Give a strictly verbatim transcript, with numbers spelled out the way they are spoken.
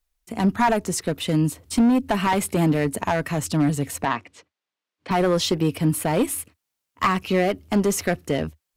and product descriptions to meet the high standards our customers expect. Titles should be concise, accurate, and descriptive